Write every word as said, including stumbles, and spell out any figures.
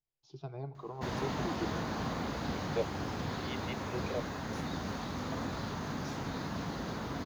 اساسا هي مكرونه بالصلصه بالجبنه. بالظبط. دي دي الفكره.